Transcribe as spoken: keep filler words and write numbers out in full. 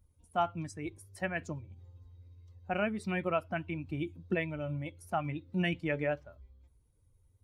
सात में से छह मैचों में रवि बिश्नोई को राजस्थान टीम की प्लेइंग इलेवन में शामिल नहीं किया गया था।